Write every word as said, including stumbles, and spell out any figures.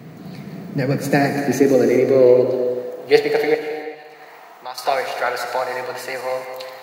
Network stack, disable and enable. U S B configuration, mass storage, driver support, enable, disable.